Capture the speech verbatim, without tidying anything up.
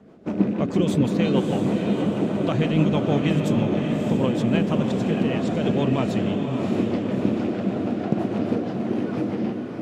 クロスの精度とまたヘディングのこう技術のところですよね。叩きつけてしっかりゴールマーチに